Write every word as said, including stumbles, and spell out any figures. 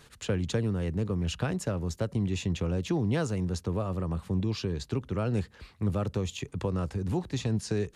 W przeliczeniu na jednego mieszkańca w ostatnim dziesięcioleciu Unia zainwestowała w ramach funduszy strukturalnych wartość ponad dwa tysiące